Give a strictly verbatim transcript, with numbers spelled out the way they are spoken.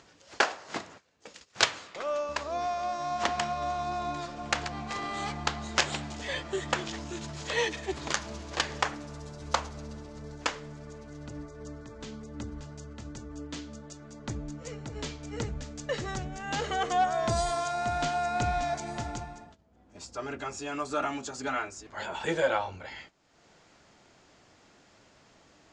Esta mercancía nos dará muchas ganancias. Pues así será, hombre.